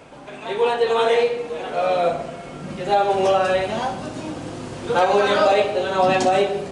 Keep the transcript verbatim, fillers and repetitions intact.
Di bulan Januari uh, kita memulai tahun yang baik dengan awal yang baik.